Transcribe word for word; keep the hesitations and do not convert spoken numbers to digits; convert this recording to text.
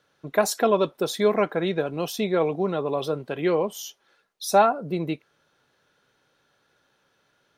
En cas que l'adaptació requerida no siga alguna de les anteriors, s'ha d'indicar.